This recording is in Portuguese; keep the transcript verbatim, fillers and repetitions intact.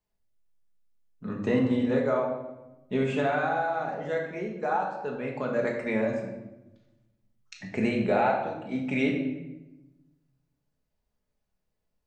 Entendi, legal. Eu já já criei gato também quando era criança. Criei gato e criei